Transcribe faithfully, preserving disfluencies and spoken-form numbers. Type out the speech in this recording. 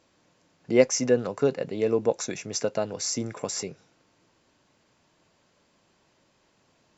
the accident occurred at the yellow box which Mister Tan was seen crossing